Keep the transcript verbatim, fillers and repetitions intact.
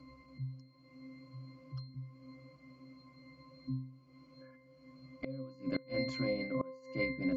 Air was either entering or escaping